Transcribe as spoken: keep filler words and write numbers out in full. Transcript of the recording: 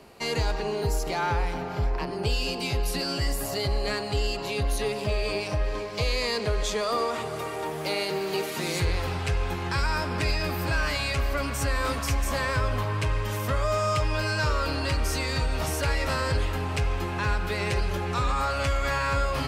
Up in the sky, I need you to listen, I need you to hear, and don't show any fear. I've been flying from town to town, from London to Taiwan. I've been all around.